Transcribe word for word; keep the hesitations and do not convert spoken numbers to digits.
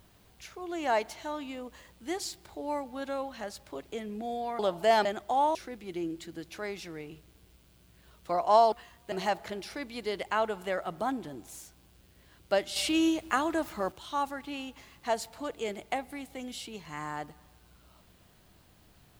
Truly I tell you, this poor widow has put in more of them than all contributing to the treasury. For all of them have contributed out of their abundance. But she, out of her poverty, has put in everything she had,